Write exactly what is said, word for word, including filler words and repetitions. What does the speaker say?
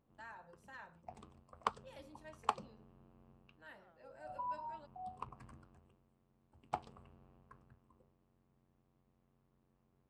confortável, sabe? E aí a gente vai seguindo, né? Eu, eu, eu, eu, eu...